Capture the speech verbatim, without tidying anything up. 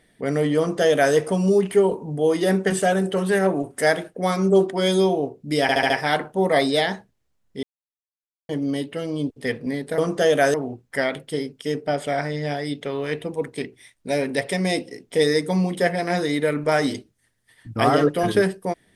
Bueno, John, te agradezco mucho. Voy a empezar entonces a buscar cuándo puedo viajar por allá. Me meto en internet. John, te agradezco buscar qué, qué pasajes hay y todo esto, porque la verdad es que me quedé con muchas ganas de ir al valle. Allá Dale, entonces,